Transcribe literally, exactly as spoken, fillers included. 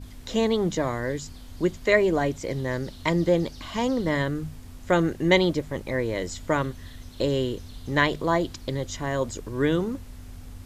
canning jars with fairy lights in them and then hang them from many different areas, from a night light in a child's room